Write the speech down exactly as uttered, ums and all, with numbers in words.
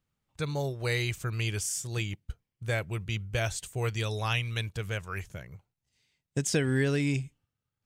optimal way for me to sleep that would be best for the alignment of everything? That's a really